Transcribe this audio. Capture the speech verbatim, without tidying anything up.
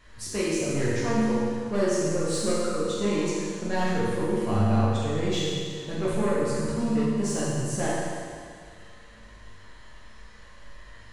Space, a mere trifle, was, in those slow-coach days, a matter of fully five hours' duration, and before it was completed the sun had set.